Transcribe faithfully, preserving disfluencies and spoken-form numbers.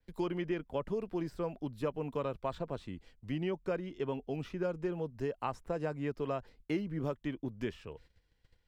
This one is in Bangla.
কর্মীদের কঠোর পরিশ্রম উদযাপন করার পাশাপাশি বিনিয়োগকারী এবং অংশীদারদের মধ্যে আস্থা জাগিয়ে তোলা এই বিভাগটির উদ্দেশ্য।